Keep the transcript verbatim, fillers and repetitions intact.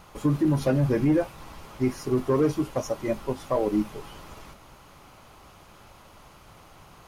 En los últimos años de vida disfrutó de sus pasatiempos favoritos.